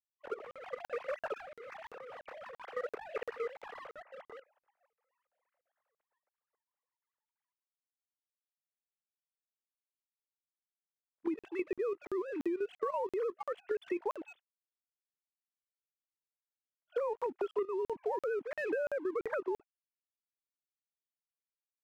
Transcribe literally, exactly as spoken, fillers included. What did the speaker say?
We just need to go through and do the scroll universe sequence. So, hope this was a little informative and uh, everybody has a